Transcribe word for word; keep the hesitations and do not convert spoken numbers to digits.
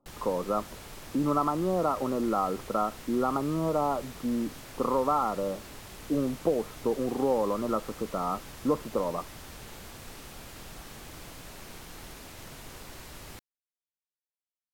cosa, in una maniera o nell'altra, la maniera di trovare un posto, un ruolo nella società, lo si trova.